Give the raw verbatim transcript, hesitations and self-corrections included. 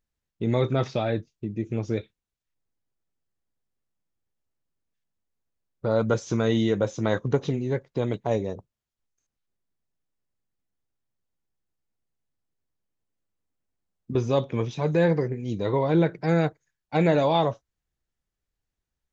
يموت نفسه عادي، يديك نصيحة. فبس ما ي... بس ما ياخدكش من ايدك تعمل حاجة يعني. بالظبط، ما فيش حد ياخدك من ايدك. هو قال لك انا انا لو اعرف